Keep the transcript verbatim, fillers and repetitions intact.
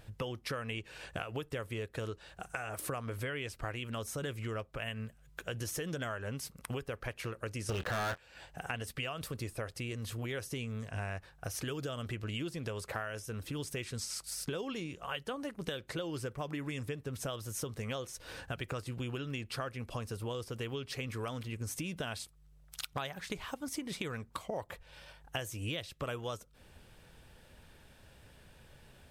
boat journey uh, with their vehicle uh, from a various part, even outside of Europe, and uh, descend in Ireland with their petrol or diesel car, and it's beyond twenty thirty, and we are seeing uh, a slowdown on people using those cars, and fuel stations slowly, I don't think they'll close, they'll probably reinvent themselves as something else, uh, because we will need charging points as well, so they will change around, and you can see that. I actually haven't seen it here in Cork as yet, but I was